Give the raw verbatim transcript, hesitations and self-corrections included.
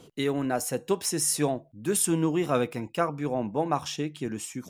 Et on a cette obsession de se nourrir avec un carburant bon marché qui est le sucre.